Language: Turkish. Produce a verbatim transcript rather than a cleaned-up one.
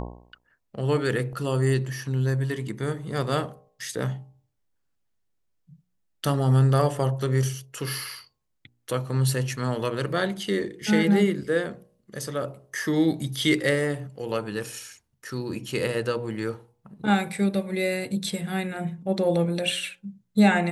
Olabilir. Ek klavye düşünülebilir gibi ya da işte tamamen daha farklı bir tuş takımı seçme olabilir. Belki şey Aynen. değil de mesela Q iki E olabilir. Q iki E W. Ha, Q W iki aynen o da olabilir. Yani.